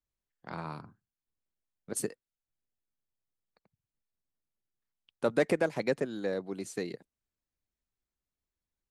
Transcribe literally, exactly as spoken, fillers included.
اه. بس طب ده كده الحاجات البوليسية.